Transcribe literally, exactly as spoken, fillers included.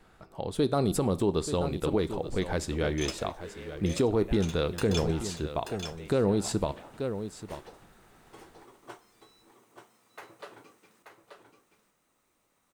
哦，所以当你这么做的时候，你的胃口会开始越来越小，你就会变得更容易吃饱，更容易吃饱，更容易吃饱。